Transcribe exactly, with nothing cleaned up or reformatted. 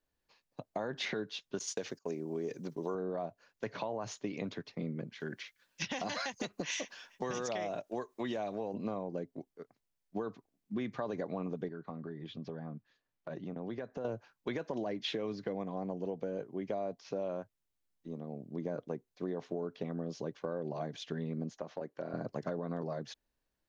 Our church specifically, we we're uh, they call us the entertainment church. Uh, we're, uh, we're we yeah well no like we're we probably got one of the bigger congregations around, but you know we got the we got the light shows going on a little bit. We got uh, you know we got like three or four cameras like for our live stream and stuff like that. Like I run our live